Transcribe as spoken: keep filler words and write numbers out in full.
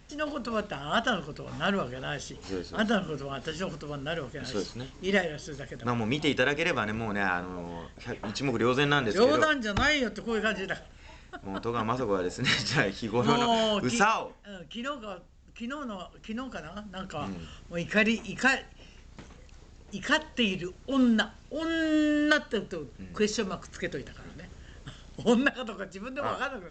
私の言葉ってあなたの言葉になるわけないし、あなたの言葉は私の言葉になるわけないし、ね、イライラするだけだ。まあもう見ていただければね、もうね、あの一目瞭然なんですけど。冗談じゃないよってこういう感じだ。もう戸川雅子はですね、じゃあ日頃のうさを、うん、昨日か昨日の昨日かな、なんか、うん、もう怒り怒怒っている女女って言うとクエスチョンマークつけといたからね。女かとか自分でも分からなくなる。